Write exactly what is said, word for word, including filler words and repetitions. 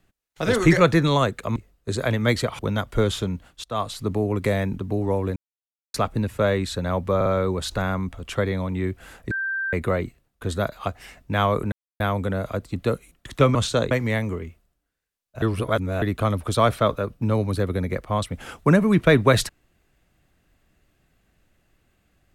I think people get... I didn't like, um, and it makes it when that person starts the ball again, the ball rolling, slap in the face, an elbow, a stamp, a treading on you. It's great because that I, now now I'm gonna I, you don't don't must say make me angry. Uh, really kind of because I felt that no one was ever going to get past me. Whenever we played West.